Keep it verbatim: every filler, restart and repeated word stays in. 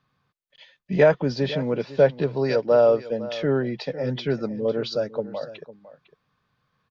The acquisition would effectively allow Venturi to enter the motorcycle market.